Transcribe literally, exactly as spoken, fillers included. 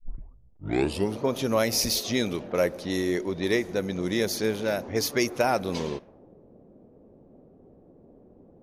Vamos continuar insistindo para que o direito da minoria seja respeitado no